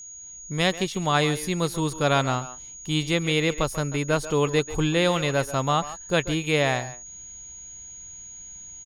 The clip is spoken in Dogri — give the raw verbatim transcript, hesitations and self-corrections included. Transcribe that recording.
में किश मायूसी मसूस करा ना आं की जे मेरे पसंदीदा स्टोर दे खु'ल्ले होने दा समां घटी गेआ ऐ।